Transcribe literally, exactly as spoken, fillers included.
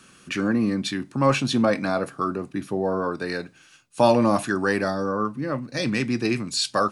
journey into promotions you might not have heard of before, or they had fallen off your radar, or, you know, hey, maybe they even sparked